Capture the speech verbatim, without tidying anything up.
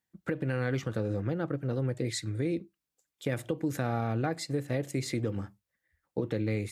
πρέπει να αναλύσουμε τα δεδομένα, πρέπει να δούμε τι έχει συμβεί και αυτό που θα αλλάξει δεν θα έρθει σύντομα. Ούτε λέει